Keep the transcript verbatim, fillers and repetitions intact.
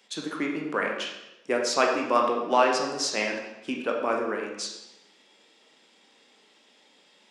to the creeping branch. The unsightly bundle lies on the sand, heaped up by the rains.